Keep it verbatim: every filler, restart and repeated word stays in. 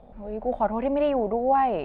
เฮ้ยกูขอโทษที่ไม่ได้อยู่ด้วย